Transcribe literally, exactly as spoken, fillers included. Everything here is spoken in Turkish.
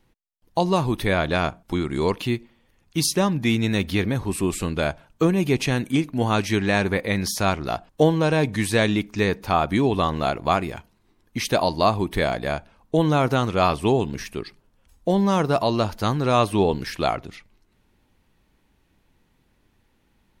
Allahu Teala buyuruyor ki, İslam dinine girme hususunda öne geçen ilk muhacirler ve ensarla onlara güzellikle tabi olanlar var ya, işte Allahu Teala onlardan razı olmuştur. Onlar da Allah'tan razı olmuşlardır.